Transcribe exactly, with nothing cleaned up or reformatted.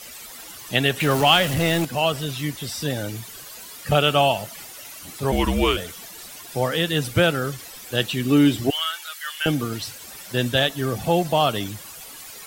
And if your right hand causes you to sin, cut it off, throw it away. For it is better that you lose one of your members than that your whole body